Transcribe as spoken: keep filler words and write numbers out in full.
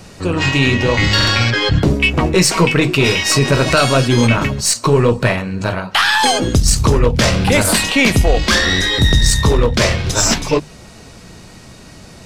col dito e scoprì che si trattava di una scolopendra. Scolopendra. Che schifo! Scolopendra. Scol-